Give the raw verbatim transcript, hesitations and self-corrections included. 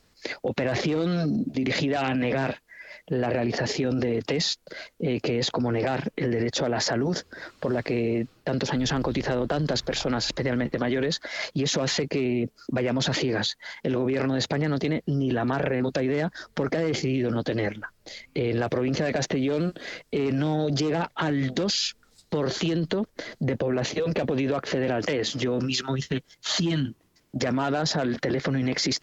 operación dirigida a negar la realización de test, eh, que es como negar el derecho a la salud, por la que tantos años han cotizado tantas personas, especialmente mayores, y eso hace que vayamos a ciegas. El gobierno de España no tiene ni la más remota idea porque ha decidido no tenerla. En la provincia de Castellón eh, no llega al dos por ciento de población que ha podido acceder al test. Yo mismo hice cien llamadas al teléfono inexistente